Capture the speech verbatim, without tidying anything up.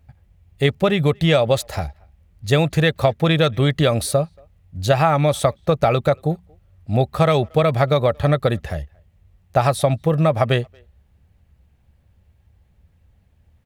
ଏପରି ଗୋଟିଏ ଅବସ୍ଥା, ଯେଉଁଥିରେ ଖପୁରିର ଦୁଇଟି ଅଂଶ, ଯାହା ଆମ ଶକ୍ତ ତାଳୁକାକୁ ମୁଖର ଉପରଭାଗ ଗଠନ କରିଥାଏ, ତାହା ସମ୍ପୂର୍ଣ୍ଣ ଭାବେ